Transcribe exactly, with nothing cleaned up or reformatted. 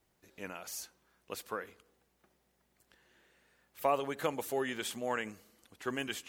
in us. Let's pray. Father, we come before you this morning with tremendous